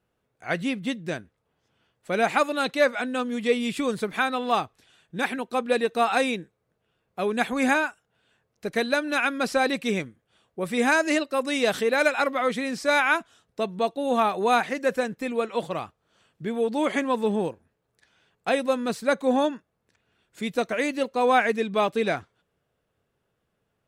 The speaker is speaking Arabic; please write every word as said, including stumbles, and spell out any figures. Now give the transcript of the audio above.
عجيب جدا. فلاحظنا كيف انهم يجيشون. سبحان الله، نحن قبل لقاءين او نحوها تكلمنا عن مسالكهم، وفي هذه القضية خلال الأربع وعشرين ساعة طبقوها واحدة تلو الأخرى بوضوح وظهور. أيضا مسلكهم في تقعيد القواعد الباطلة